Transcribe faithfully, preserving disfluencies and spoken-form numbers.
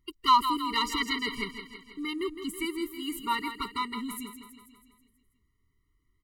ਕਾਫ਼ੀ ਨਿਰਾਸ਼ਾਜਨਕ ਹੈ। ਮੈਨੂੰ ਕਿਸੇ ਵੀ ਫੀਸ ਬਾਰੇ ਪਤਾ ਨਹੀਂ ਸੀ।